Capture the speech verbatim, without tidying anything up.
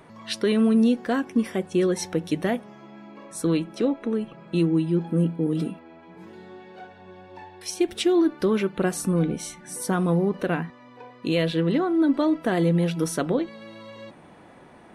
что ему никак не хотелось покидать свой теплый и уютный улей. Все пчелы тоже проснулись с самого утра и оживленно болтали между собой,